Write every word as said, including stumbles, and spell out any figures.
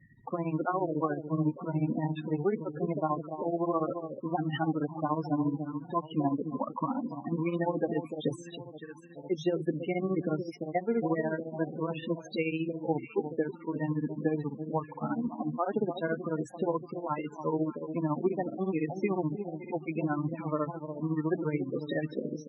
claim, our work when we claim actually, we're talking about over one hundred thousand documented war crimes. And we know that it's just, it's just the beginning, because everywhere that the Russian state or put their foot in, there's a war crime. And part of the territory is still occupied, so, you know, we can only assume if we can uncover and liberate those territories.